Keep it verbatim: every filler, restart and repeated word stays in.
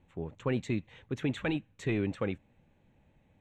for twenty-two, between twenty-two and twenty